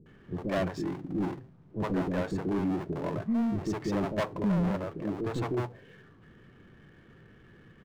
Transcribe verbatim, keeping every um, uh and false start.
kärsii. Voidaan käydä se uimupuolelle. Siksi siellä on pakko olla energiaa. Mutta jos joku